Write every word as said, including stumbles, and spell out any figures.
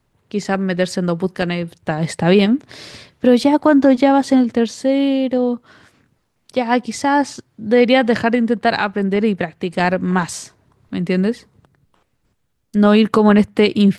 Quizás meterse en dos bootcamp está, está bien, pero ya cuando ya vas en el tercero, ya quizás deberías dejar de intentar aprender y practicar más, ¿me entiendes? No ir como en este